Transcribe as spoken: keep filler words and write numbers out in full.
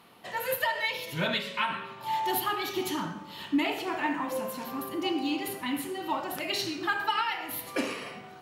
Das ist er nicht! Hör mich an! Das habe ich getan. Melchior hat einen Aufsatz verfasst, in dem jedes einzelne Wort, das er geschrieben hat, wahr ist.